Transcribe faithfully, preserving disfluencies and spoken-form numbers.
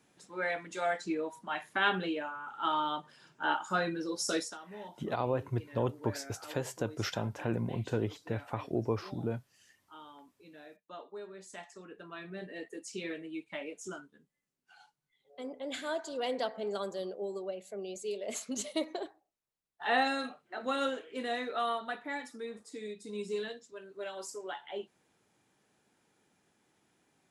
where a majority of my family are. Die Arbeit mit Notebooks ist fester Bestandteil im Unterricht der Fachoberschule. But where we're settled at the moment, it's here in the U K, it's London. And, and how do you end up in London all the way from New Zealand? um, well, you know, uh, my parents moved to, to New Zealand when, when I was sort of like eight.